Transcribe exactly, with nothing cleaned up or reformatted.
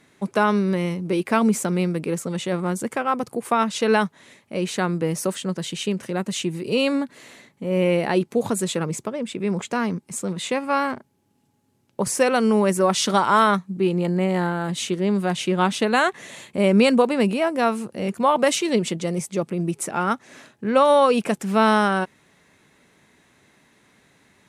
אותם בעיקר מסמים בגיל עשרים ושבע, זה קרה בתקופה שלה, אי שם בסוף שנות ה-שישים, תחילת ה-שבעים, ההיפוך הזה של המספרים, שבעים ושתיים, עשרים ושבע, עושה לנו איזו השראה בענייני השירים והשירה שלה. מי אנד בובי מגיע, אגב, כמו הרבה שירים שג'ניס ג'ופלין ביצעה, לא היא כתבה